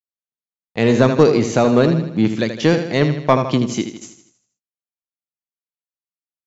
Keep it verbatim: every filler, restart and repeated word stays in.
An example is salmon with lecture and pumpkin seeds.